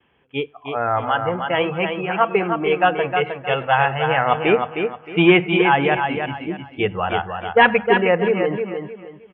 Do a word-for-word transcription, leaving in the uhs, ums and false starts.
के माध्यम से आई है कि यहाँ पे मेगा कंटेस्ट चल रहा है यहाँ पे C S C I R C T C के द्वारा। यहाँ पे क्लियरली